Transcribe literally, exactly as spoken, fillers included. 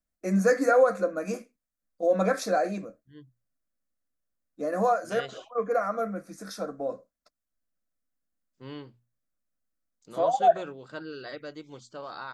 انزاجي دوت لما جه هو ما جابش لعيبه، يعني هو زي ما بيقولوا كده عمل من الفسيخ شربات. امم ان هو صبر وخلى اللعيبه دي بمستوى اعلى.